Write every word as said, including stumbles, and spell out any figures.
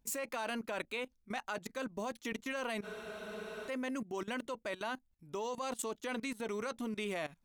ਇਸੇ ਕਾਰਨ ਕਰਕੇ ਮੈਂ ਅੱਜਕੱਲ੍ਹ ਬਹੁਤ ਚਿੜਚਿੜਾ ਰਹਿੰਦਾ ਤੇ ਮੈਨੂੰ ਬੋਲਣ ਤੋਂ ਪਹਿਲਾਂ ਦੋ ਵਾਰ ਸੋਚਣ ਦੀ ਜ਼ਰੂਰਤ ਹੁੰਦੀ ਹੈ।